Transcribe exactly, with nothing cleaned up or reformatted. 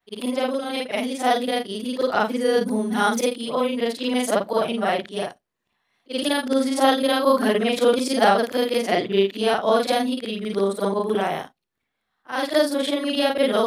लेकिन जब उन्होंने पहली सालगिरह की थी तो काफ़ी ज़्यादा धूमधाम से की और इंडस्ट्री में सबको इनवाइट किया। लेकिन अब दूसरी सालगिरह को घर में छोटी सी दावत करके सेलिब्रेट किया और चंद ही करीबी दोस्तों को बुलाया। आजकल सोशल मीडिया पे लोग